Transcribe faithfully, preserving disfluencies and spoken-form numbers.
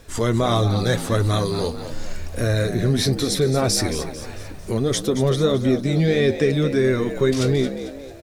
formalno, neformalno, uh, mislim to sve nasilno. Ono što možda objedinjuje te ljude o kojima mi